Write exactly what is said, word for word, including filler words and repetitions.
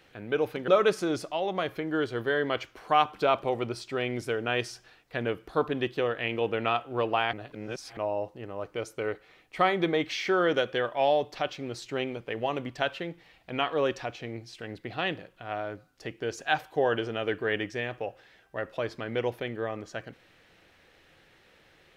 and middle finger. Notice is all of my fingers are very much propped up over the strings. They're nice kind of perpendicular angle. They're not relaxed in this at all, you know, like this. They're trying to make sure that they're all touching the string that they want to be touching and not really touching strings behind it. Uh, take this F chord as another great example where I place my middle finger on the second